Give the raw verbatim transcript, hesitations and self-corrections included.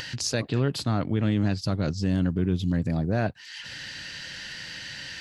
It's secular. It's not, we don't even have to talk about Zen or Buddhism or anything like that.